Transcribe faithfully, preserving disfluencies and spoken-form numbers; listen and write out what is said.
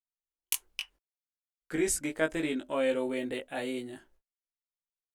Chris gi Kathrine ohero wende ahinya.